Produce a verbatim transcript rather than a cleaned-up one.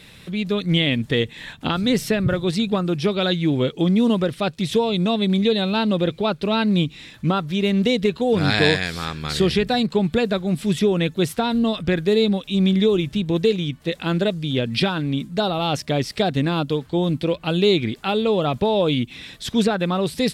capito niente. A me sembra così quando gioca la Juve, ognuno per fatti suoi, nove milioni all'anno per quattro anni, ma vi rendete conto? Eh, mamma mia. Società in completa confusione, quest'anno perderemo i migliori, tipo d'Elite, andrà via Gianni dalla Lasca e scatenato contro Allegri. Allora poi scusate, ma lo stesso